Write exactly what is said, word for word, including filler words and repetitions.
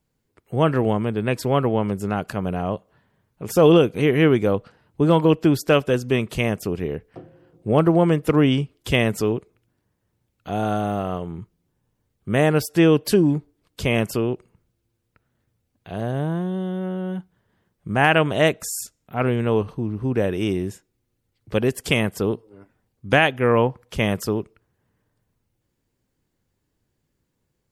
Wonder Woman. The next Wonder Woman's not coming out. So look, here, here we go. We're going to go through stuff that's been canceled here. Wonder Woman three canceled. Um, Man of Steel two canceled. Uh, Madam X, I don't even know who, who that is, but it's canceled. Yeah. Batgirl canceled.